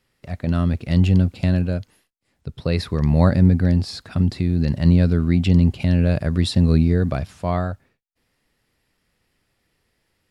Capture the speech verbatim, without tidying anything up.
economic engine of Canada, the place where more immigrants come to than any other region in Canada every single year by far.